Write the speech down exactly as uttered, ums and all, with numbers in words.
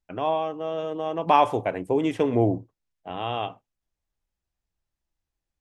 nó nó nó, nó bao phủ cả thành phố như sương mù đó.